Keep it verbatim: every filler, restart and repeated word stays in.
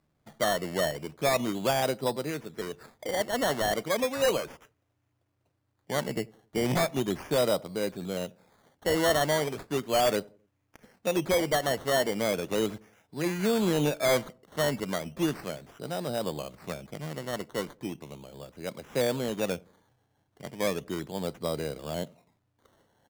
By the way, they call me radical, but here's the thing. I'm not radical. I'm a realist. Want me to, they want me to shut up. Imagine that. Tell you what, I'm only going to speak louder. Let me tell you about my Friday night. Okay? It was a reunion of friends of mine, dear friends. And I don't have a lot of friends. I don't have a lot of close people in my life. I got my family. I got a couple other people, and that's about it, all right?